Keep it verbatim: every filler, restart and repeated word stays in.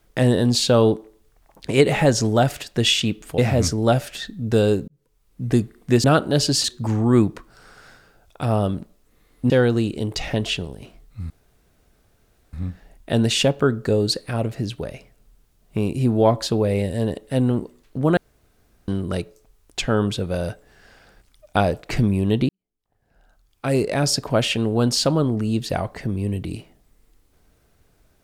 And and so it has left the sheepfold. It has mm-hmm. left the the this not necessarily group um, necessarily intentionally. Mm-hmm. And the shepherd goes out of his way. He he walks away, and and when I in like terms of a a community, I ask the question: when someone leaves our community,